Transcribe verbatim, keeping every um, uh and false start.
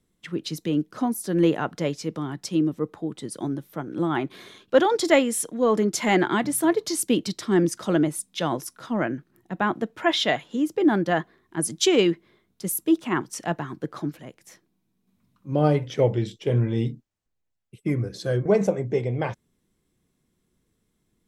which is being constantly updated by our team of reporters on the front line. But on today's World in ten, I decided to speak to Times columnist Giles Coren about the pressure he's been under as a Jew to speak out about the conflict. My job is generally humour. So when something big and massive